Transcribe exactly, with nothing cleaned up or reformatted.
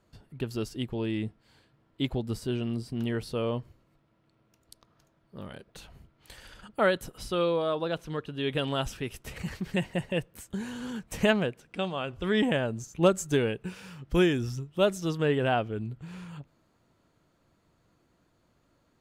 It gives us equally equal decisions near so. All right. All right, so uh, well, I got some work to do again last week. Damn it. Damn it. Come on, three hands. Let's do it. Please, let's just make it happen.